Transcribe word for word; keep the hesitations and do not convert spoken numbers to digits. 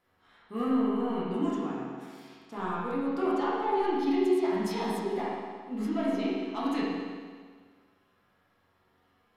어 어 너무 좋아요. 자 그리고 또 짬뽕은 기름지지 않지 않습니다. 무슨 말이지? 아무튼